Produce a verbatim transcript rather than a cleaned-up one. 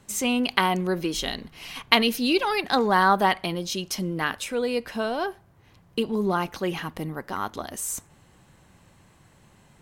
and revision. And if you don't allow that energy to naturally occur, it will likely happen regardless.